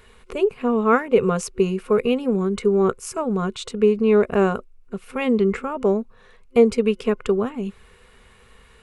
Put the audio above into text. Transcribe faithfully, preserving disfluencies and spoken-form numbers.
Think how hard it must be for anyone to want so much to be near a, a friend in trouble and to be kept away.